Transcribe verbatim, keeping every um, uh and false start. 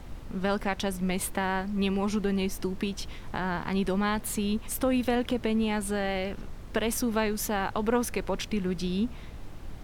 Veľká časť mesta, nemôžu do nej vstúpiť ani domáci. Stojí veľké peniaze, presúvajú sa obrovské počty ľudí.